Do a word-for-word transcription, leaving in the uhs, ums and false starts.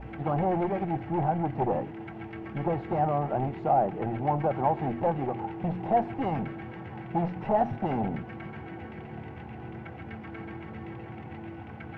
You go, hey, maybe I can do three hundred today. You guys stand on, on each side, and he's warmed up, and also he's testing. You go, he's testing. He's testing.